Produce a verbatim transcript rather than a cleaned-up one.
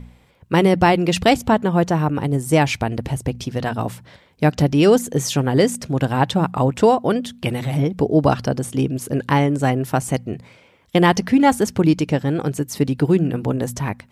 Meine beiden Gesprächspartner heute haben eine sehr spannende Perspektive darauf. Jörg Thaddeus ist Journalist, Moderator, Autor und generell Beobachter des Lebens in allen seinen Facetten. Renate Künast ist Politikerin und sitzt für die Grünen im Bundestag.